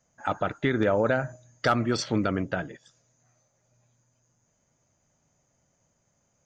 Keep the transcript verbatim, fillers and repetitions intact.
A partir de ahora, cambios fundamentales.